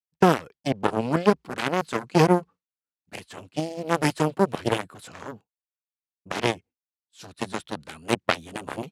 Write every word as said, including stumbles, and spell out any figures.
त यी बहुमूल्य पुराना चौकीहरू बेचौँ कि नबेचौँ पो भइरहेको छ हौ। भरे सोचे जस्तो दाम नै पाइएन भने?